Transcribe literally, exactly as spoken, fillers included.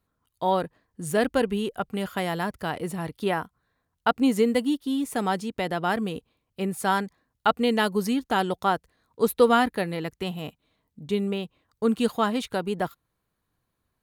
اور زر پر بھی اپنے خیالات کا اظہار کیا اپنی زندگی کی سماجی پیداوار میں انسان اپنے ناگزیر تعلقات استوار کرنے لگتے ہیں جن میں ان کی خواہش کا بھی دخل